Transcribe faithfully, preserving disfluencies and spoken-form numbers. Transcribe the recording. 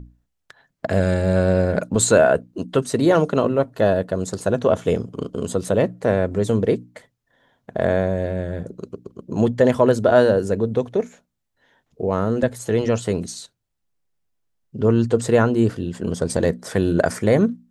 أه بص، التوب ثلاثة انا ممكن اقول لك ك- كمسلسلات وافلام. مسلسلات بريزون بريك، أه مود تاني خالص بقى ذا جود دكتور، وعندك سترينجر سينجز. دول التوب ثلاثة عندي في ال- في المسلسلات. في الافلام